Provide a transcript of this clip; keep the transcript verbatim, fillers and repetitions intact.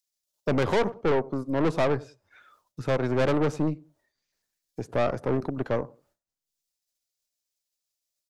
o mejor, pero pues no lo sabes. O sea, arriesgar algo así está, está bien complicado.